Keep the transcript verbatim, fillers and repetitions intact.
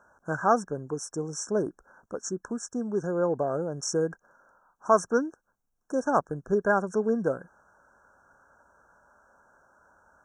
Her husband was still asleep, but she pushed him with her elbow and said, "Husband, get up and peep out of the window."